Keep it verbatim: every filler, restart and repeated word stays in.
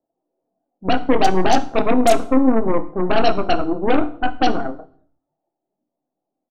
Va ser valorat com un dels cinc millors soldades de televisió espanyoles.